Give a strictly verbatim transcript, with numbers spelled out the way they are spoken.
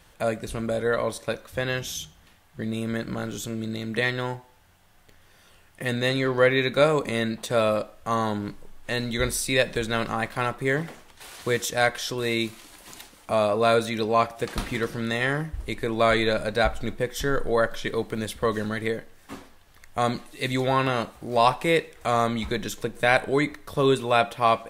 I like this one better. I'll just click finish, rename it. Mine's just gonna be named Daniel, and then you're ready to go. And to um and you're gonna see that there's now an icon up here, which actually uh, allows you to lock the computer from there. It could allow you to adapt a new picture, or actually open this program right here. Um, if you wanna lock it, um, you could just click that, or you could close the laptop